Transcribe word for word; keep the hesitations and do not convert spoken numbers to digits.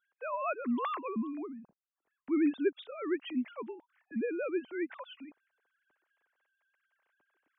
Women's lips are rich in trouble, and their love is very costly.